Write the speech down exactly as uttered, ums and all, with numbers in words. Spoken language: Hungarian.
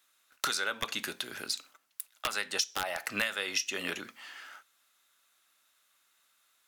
közelebb a kikötőhöz. Az egyes pályák neve is gyönyörű.